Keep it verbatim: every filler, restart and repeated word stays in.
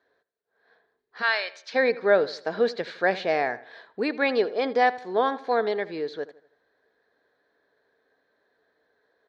Hi, it's Terry Gross, the host of Fresh Air. We bring you in-depth, long-form interviews with